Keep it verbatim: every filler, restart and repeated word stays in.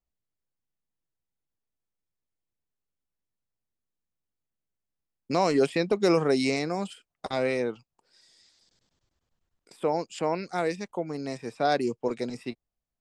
No, yo siento que los rellenos, a ver, son, son a veces como innecesarios, porque ni siquiera